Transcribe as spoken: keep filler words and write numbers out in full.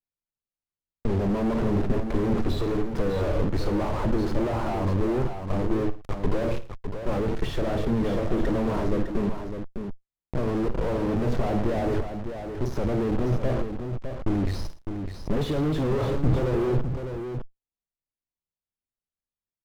لما هم كانوا متنكرين في صورة بيصلحوا حد بيصلح عربية عربية خضار وعربية في الشارع عشان يعرفوا يتكلموا مع زميلهم والناس معدية عليه لسه راجل الجنطة بوليس ماشي يا ماشي هو حد طلع ايه